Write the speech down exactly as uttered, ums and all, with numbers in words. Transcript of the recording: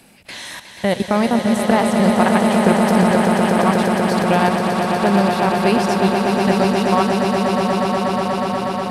I pamiętam ten stres, ten paraliż, który po prostu zdecydowałam się po prostu, że będę musiała wyjść z tego